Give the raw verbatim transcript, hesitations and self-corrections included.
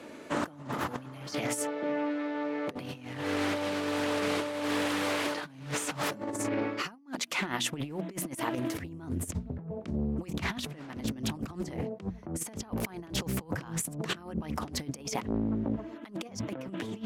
gone before we notice. But here, time softens. How much cash will your business have in three months? With cash flow management on Conto, set up financial forecasts powered by Conto data and get a complete